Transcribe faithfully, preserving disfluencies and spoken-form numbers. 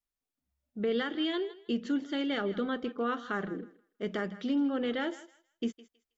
Belarrian itzultzaile automatikoa jarri, eta klingoneraz izena eman.